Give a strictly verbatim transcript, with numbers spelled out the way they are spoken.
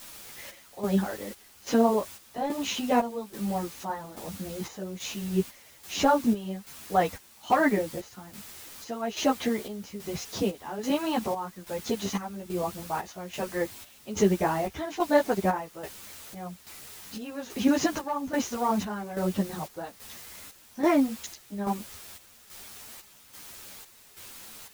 only harder. So then she got a little bit more violent with me, so she shoved me, like, harder this time. So I shoved her into this kid. I was aiming at the locker, but a kid just happened to be walking by, so I shoved her into the guy. I kind of felt bad for the guy, but, you know, he was he was at the wrong place at the wrong time. I really couldn't help that. Then, you know,